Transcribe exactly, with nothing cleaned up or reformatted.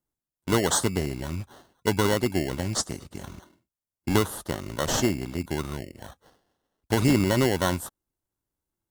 låste bilen och började gå längs stigen. Luften var kylig och rå. På himlen ovanför